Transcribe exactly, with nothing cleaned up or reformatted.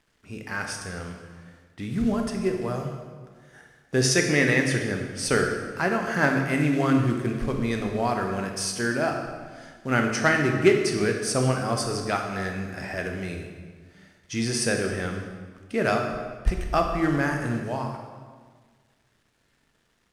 He asked him, "Do you want to get well?" The sick man answered him, "Sir, I don't have anyone who can put me in the water when it's stirred up. When I'm trying to get to it, someone else has gotten in ahead of me." Jesus said to him, "Get up, pick up your mat and walk."